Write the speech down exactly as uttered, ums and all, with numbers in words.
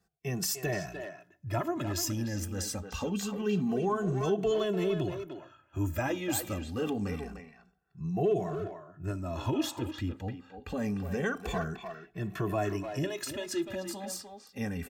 Instead, government is seen as the supposedly more noble enabler who values the little man more than the host of people playing their part in providing inexpensive pencils and a